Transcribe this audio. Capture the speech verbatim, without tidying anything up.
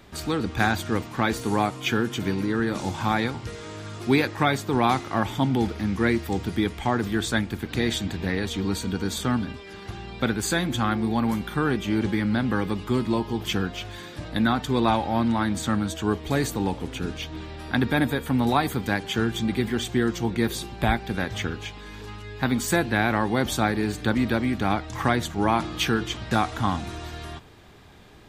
The pastor of Christ the Rock Church of Elyria, Ohio. We at Christ the Rock are humbled and grateful to be a part of your sanctification today as you listen to this sermon. But at the same time, we want to encourage you to be a member of a good local church and not to allow online sermons to replace the local church, and to benefit from the life of that church and to give your spiritual gifts back to that church. Having said that, our website is w w w dot christ rock church dot com.